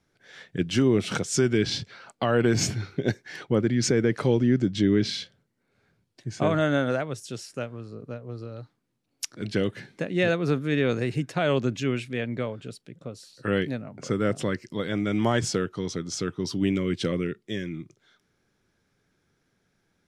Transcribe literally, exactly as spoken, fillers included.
a Jewish Hasidic artist. What did you say they called you? The Jewish? You oh no no no! That was just that was a, that was a a joke. That, yeah, that was a video that he titled "The Jewish Van Gogh" just because, right? You know. But, so that's uh, like, and then my circles are the circles we know each other in.